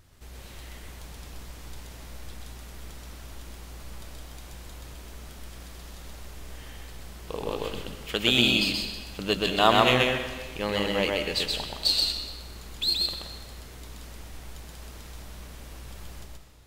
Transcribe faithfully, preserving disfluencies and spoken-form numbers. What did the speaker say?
For these, for the denominator, you only write this once.